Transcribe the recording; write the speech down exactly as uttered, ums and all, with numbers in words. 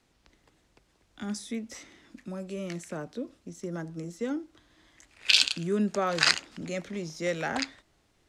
Ensuite, moi gagne ça tout, c'est magnésium. Yon par jour, gagne plusieurs là.